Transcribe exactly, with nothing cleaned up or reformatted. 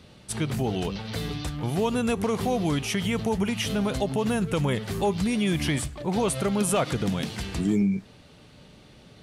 баскетболу. Вони не приховують, що є публічними опонентами, обмінюючись гострими закидами. Він